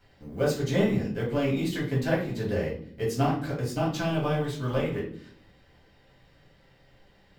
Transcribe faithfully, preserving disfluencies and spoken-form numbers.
West Virginia, they're playing Eastern Kentucky today. It's not, it's not China virus related.